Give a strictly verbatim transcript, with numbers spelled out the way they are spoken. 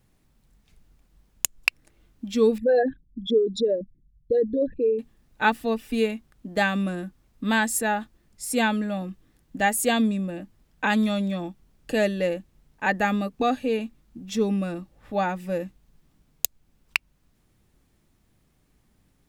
Dzo ve, dzodze, dedoxɛ, afɔfia, dame, masa, siamlɔm, dasiamime, anyɔnyɔ, kele, adamekpɔxɛ, dzome, ƒoave.